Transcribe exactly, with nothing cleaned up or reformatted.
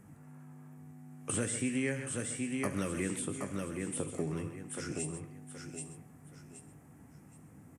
Засилье, засилье, обновленцев, обновленцев, церковной жизни.